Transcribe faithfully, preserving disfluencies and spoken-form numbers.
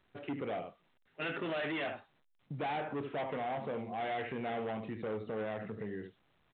keep it up. What a cool idea. That was fucking awesome. I actually now want two-sided story action figures.